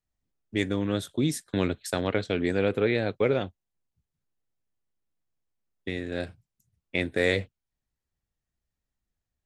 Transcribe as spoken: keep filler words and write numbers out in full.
viendo unos quiz como los que estamos resolviendo el otro día, ¿de acuerdo? Eh, Entonces,